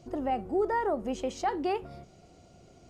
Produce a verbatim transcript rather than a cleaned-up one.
वह गूदा रोग विशेषज्ञ